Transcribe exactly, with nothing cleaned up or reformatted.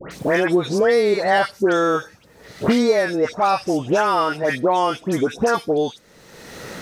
And it was made after he and the Apostle John had gone to the temple